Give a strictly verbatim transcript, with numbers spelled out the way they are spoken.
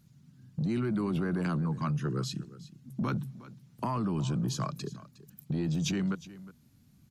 Deal with those where they have no controversy. But all those should be sorted. The A G Chamber